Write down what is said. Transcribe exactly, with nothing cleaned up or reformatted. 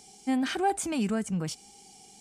하루아침에 이루어진 것이